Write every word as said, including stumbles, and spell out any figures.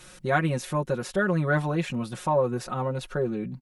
The audience felt that a startling revelation was to follow this ominous prelude.